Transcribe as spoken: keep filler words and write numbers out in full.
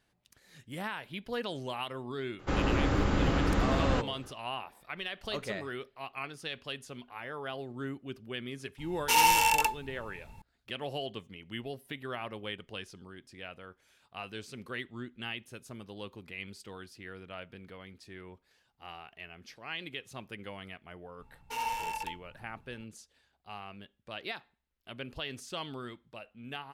Yeah, he played a lot of Root. And I, you know, I took a couple months off. I mean, I played okay. some Root. Uh, honestly, I played some I R L Root with Wimmies. If you are in the Portland area, get a hold of me. We will figure out a way to play some Root together. Uh, there's some great Root nights at some of the local game stores here that I've been going to. Uh, and I'm trying to get something going at my work. We'll see what happens. Um, but yeah, I've been playing some Root, but not